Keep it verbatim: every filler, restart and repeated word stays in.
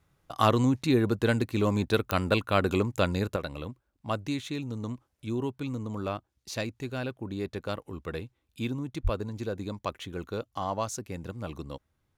അറുന്നൂറ്റി എഴുപത്തിരണ്ട് കിലോമീറ്റർ കണ്ടൽക്കാടുകളും തണ്ണീർത്തടങ്ങളും, മധ്യേഷ്യയിൽ നിന്നും യൂറോപ്പിൽ നിന്നുമുള്ള ശൈത്യകാല കുടിയേറ്റക്കാർ ഉൾപ്പെടെ ഇരുന്നൂറ്റി പതിനഞ്ചിലധികം പക്ഷികൾക്ക് ആവാസകേന്ദ്രം നൽകുന്നു.